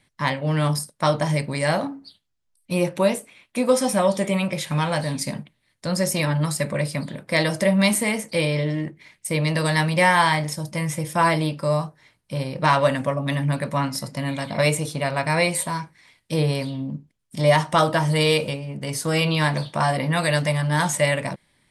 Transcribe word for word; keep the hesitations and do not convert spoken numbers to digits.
algunas pautas de cuidado. Y después, ¿qué cosas a vos te tienen que llamar la atención? Entonces, Iván, no sé, por ejemplo, que a los tres meses el seguimiento con la mirada, el sostén cefálico, eh, va, bueno, por lo menos no que puedan sostener la cabeza y girar la cabeza. eh, Le das pautas de, eh, de sueño a los padres, ¿no? Que no tengan nada cerca.